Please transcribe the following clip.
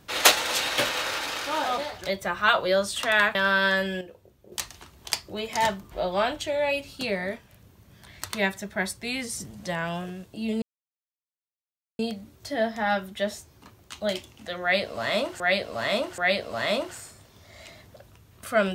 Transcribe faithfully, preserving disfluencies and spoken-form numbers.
It's a Hot Wheels track, and we have a launcher right here. You have to press these down. You need to have just like the right length, right length, right length from